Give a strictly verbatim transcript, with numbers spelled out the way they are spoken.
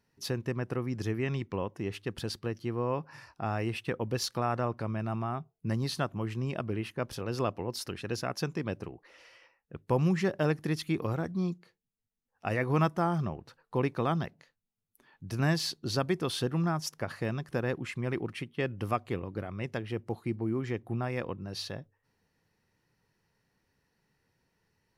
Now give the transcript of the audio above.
centimetrový dřevěný plot, ještě přes pletivo a ještě obeskládal kamenama. Není snad možný, aby liška přelezla plot sto šedesát centimetrů. Pomůže elektrický ohradník? A jak ho natáhnout? Kolik lanek? Dnes zabito sedmnáct kachen, které už měly určitě dva kilogramy, takže pochybuju, že kuna je odnese.